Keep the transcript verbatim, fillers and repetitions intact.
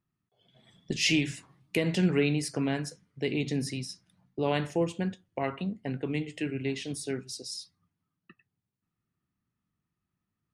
The Chief, Kenton Rainey commands the agency's law enforcement, parking, and community relations services.